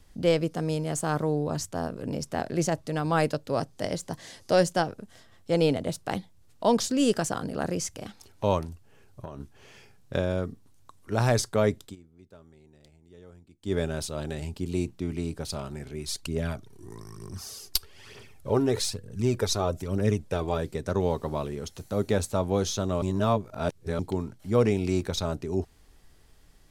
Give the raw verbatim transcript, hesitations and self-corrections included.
D-vitamiinia saa ruuasta, niistä lisättynä maitotuotteista, toista ja niin edespäin. Onko liikasaannilla riskejä? On, on. Äh, lähes kaikki vitamiineihin ja joihinkin kivennäisaineihinkin liittyy liikasaannin riskiä. Onneksi liikasaanti on erittäin vaikeaa ruokavaliosta. Että oikeastaan voisi sanoa, niin nämä, kun jodin liikasaanti uhkaa